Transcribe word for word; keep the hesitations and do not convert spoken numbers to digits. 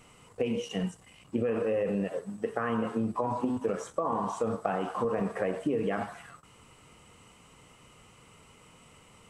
patients even um, define incomplete response by current criteria,